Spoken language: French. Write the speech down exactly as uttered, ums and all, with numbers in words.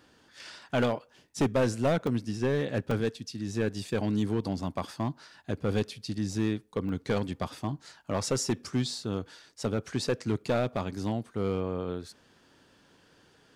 Alors, ces bases-là, comme je disais, elles peuvent être utilisées à différents niveaux dans un parfum. Elles peuvent être utilisées comme le cœur du parfum. Alors ça, c'est plus, euh, ça va plus être le cas, par exemple, euh,